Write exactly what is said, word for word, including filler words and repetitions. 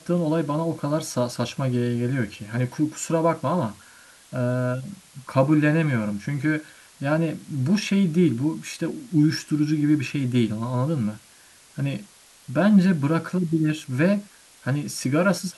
yaptığın olay bana o kadar sa saçma ge geliyor ki. Hani ku kusura bakma ama, eee, kabullenemiyorum. Çünkü yani bu şey değil, bu işte uyuşturucu gibi bir şey değil, a anladın mı? Hani bence bırakılabilir ve hani sigarasız